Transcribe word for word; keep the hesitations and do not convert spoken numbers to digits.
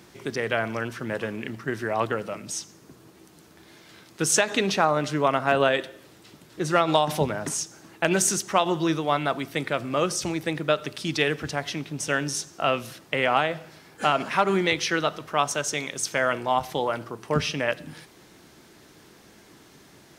the data and learn from it and improve your algorithms. The second challenge we want to highlight is around lawfulness. And this is probably the one that we think of most when we think about the key data protection concerns of A I. Um, how do we make sure that the processing is fair and lawful and proportionate?